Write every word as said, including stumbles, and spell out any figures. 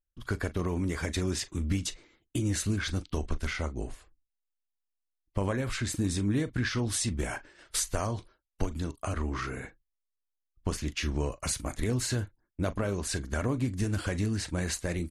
которого мне хотелось убить, и не слышно топота шагов. Повалявшись на земле, пришел в себя, встал, поднял оружие. После чего осмотрелся, направился к дороге, где находилась моя старенькая